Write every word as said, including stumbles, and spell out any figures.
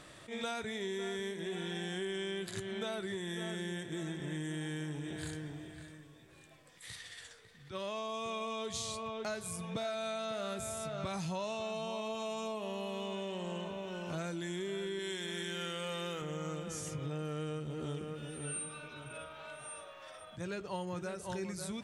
نریخ نریخ داشت از بس بها علی اصغر. دلت آماده است خیلی زود